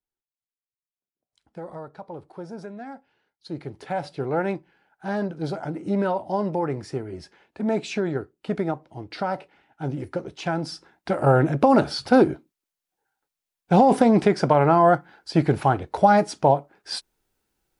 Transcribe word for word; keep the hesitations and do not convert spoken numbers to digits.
There are a couple of quizzes in there so you can test your learning, and there's an email onboarding series to make sure you're keeping up on track and that you've got the chance to earn a bonus too. The whole thing takes about an hour, so you can find a quiet spot,